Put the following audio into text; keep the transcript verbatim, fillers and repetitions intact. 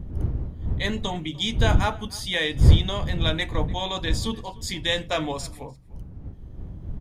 Entombigita apud sia edzino en la nekropolo de sudokcidenta Moskvo.